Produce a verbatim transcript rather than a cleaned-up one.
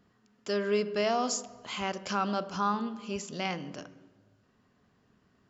The rebels had come upon his land.